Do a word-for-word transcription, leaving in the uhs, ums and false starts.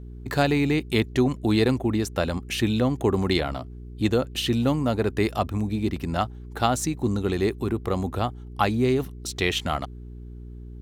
മേഘാലയയിലെ ഏറ്റവും ഉയരം കൂടിയ സ്ഥലം ഷില്ലോങ് കൊടുമുടിയാണ്, ഇത് ഷില്ലോങ് നഗരത്തെ അഭിമുഖീകരിക്കുന്ന ഖാസി കുന്നുകളിലെ ഒരു പ്രമുഖ ഐ എ എഫ് സ്റ്റേഷനാണ്.